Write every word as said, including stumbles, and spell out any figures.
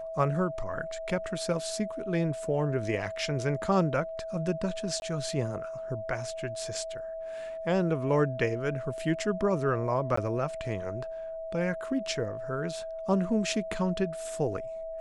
on her part, kept herself secretly informed of the actions and conduct of the Duchess Josiana, her bastard sister, and of Lord David, her future brother-in-law by the left hand, by a creature of hers on whom she counted fully,